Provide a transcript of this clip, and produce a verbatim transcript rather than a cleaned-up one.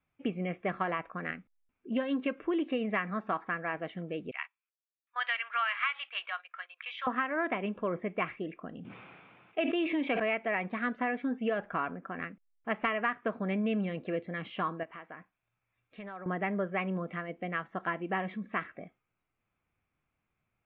بیزینس دخالت کنن یا اینکه پولی که این زنها ساختن رو ازشون بگیرن. ما داریم راه حلی پیدا میکنیم که شوهرها رو در این پروسه دخیل کنیم. عده‌ایشون شکایت دارن که همسرشون زیاد کار میکنن و سر وقت به خونه نمیان که بتونن شام بپزن. کنار اومدن با زنی معتمد به نفس و قوی براشون سخته.